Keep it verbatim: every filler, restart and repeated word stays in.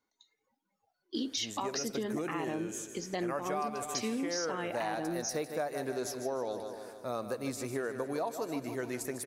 Each He's oxygen atom is then bonded to two psi atoms. And take that into this world um, that needs to hear it. But we also need to hear these things